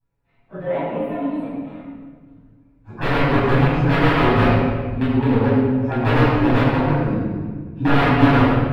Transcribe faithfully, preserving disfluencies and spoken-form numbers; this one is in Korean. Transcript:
오늘의 일상입니다. 북한의 미국은 상당히